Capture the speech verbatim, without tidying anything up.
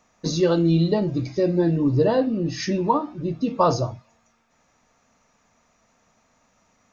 Imaziɣen yellan deg tama n udrar n Ccenwa di Tipaza.